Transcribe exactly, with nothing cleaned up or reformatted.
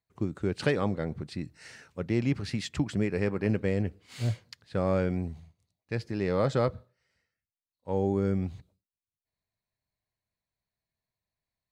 kunne køre tre omgange på tid. Og det er lige præcis tusind meter her på denne bane. Ja. Så øhm, der stiller jeg også op. Og øhm,